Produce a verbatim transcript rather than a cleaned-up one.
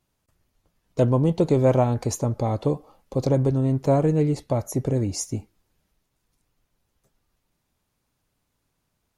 Dal momento che verrà anche stampato, potrebbe non entrare negli spazi previsti.